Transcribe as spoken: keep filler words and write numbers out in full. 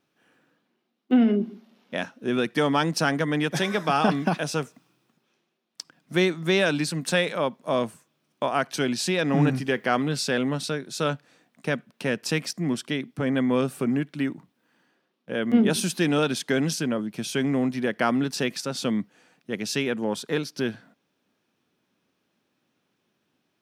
Mm. Ja, jeg ved ikke, det var mange tanker, men jeg tænker bare om, altså, ved, ved at ligesom tage og, og, og aktualisere nogle mm. af de der gamle salmer, så, så kan, kan teksten måske på en eller anden måde få nyt liv. Um, mm. Jeg synes, det er noget af det skønneste, når vi kan synge nogle af de der gamle tekster, som jeg kan se, at vores ældste